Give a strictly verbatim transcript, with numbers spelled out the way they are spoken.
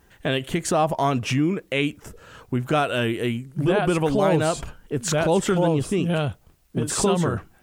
and it kicks off on June eighth. We've got a, a little That's bit of a close. lineup. It's That's closer close. than you think. Yeah. It's, it's closer. Summer.